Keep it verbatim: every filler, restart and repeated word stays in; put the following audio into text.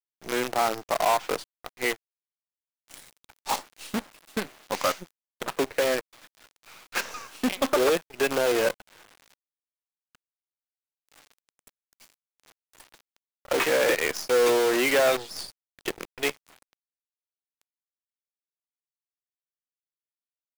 Moon Pie is the office here. Okay. Okay. Really? Didn't know yet. Okay, so are you guys getting ready?